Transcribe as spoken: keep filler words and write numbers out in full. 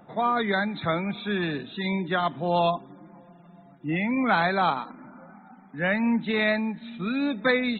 花园城市新加坡迎来了人间慈悲